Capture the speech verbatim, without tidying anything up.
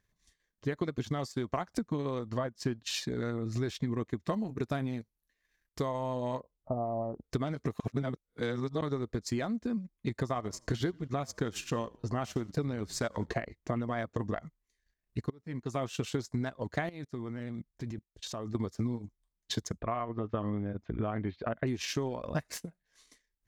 Я коли починав свою практику двадцять з лишнім років тому в Британії, то а, до мене приходили пацієнти і казали, скажи, будь ласка, що з нашою дитиною все окей, то немає проблем. І коли ти їм казав, що щось не окей, то вони тоді почали думати, ну, чи це правда, там, are you sure?